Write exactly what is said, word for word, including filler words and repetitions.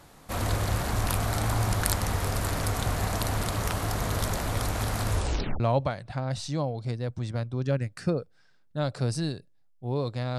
老板他希望我可以在补习班多教点课，那可是我有跟他